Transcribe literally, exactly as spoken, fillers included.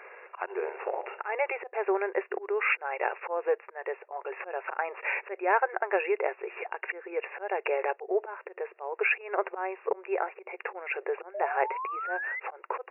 Handeln fort. Eine dieser Personen ist Udo Schneider, Vorsitzender des Orgelfördervereins. Seit Jahren engagiert er sich, akquiriert Fördergelder, beobachtet das Baugeschehen und weiß um die architektonische Besonderheit dieser von Kutz